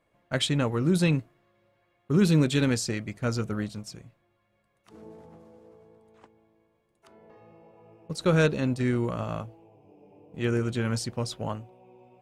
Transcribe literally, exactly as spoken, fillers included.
Actually, no, we're losing we're losing legitimacy because of the Regency. Let's go ahead and do uh, yearly legitimacy plus one.